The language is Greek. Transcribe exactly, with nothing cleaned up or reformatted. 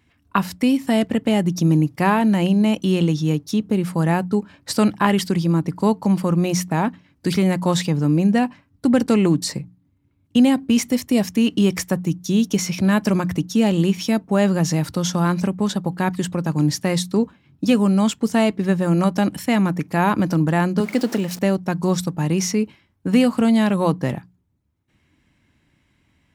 Αυτή θα έπρεπε αντικειμενικά να είναι η ελεγειακή περιφορά του στον αριστουργηματικό κομφορμίστα του χίλια εννιακόσια εβδομήντα του Μπερτολούτσι. Είναι απίστευτη αυτή η εκστατική και συχνά τρομακτική αλήθεια που έβγαζε αυτός ο άνθρωπος από κάποιους πρωταγωνιστές του, γεγονός που θα επιβεβαιωνόταν θεαματικά με τον Μπράντο και το τελευταίο ταγκό στο Παρίσι δύο χρόνια αργότερα.